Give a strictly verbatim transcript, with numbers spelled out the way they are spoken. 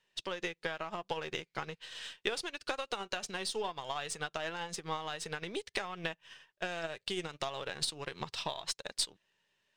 politiikkaa ja rahapolitiikkaa, niin jos me nyt katsotaan tässä näin suomalaisina tai länsimaalaisina, niin mitkä on ne ö, Kiinan talouden suurimmat haasteet sun?